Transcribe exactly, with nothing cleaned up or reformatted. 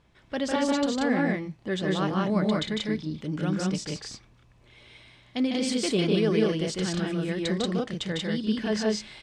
But as but I was, was to learn, learn there's, there's a lot, lot more to turkey, turkey than drumsticks. drumsticks. And it and is fitting, really, at this time of year, to look at turkey because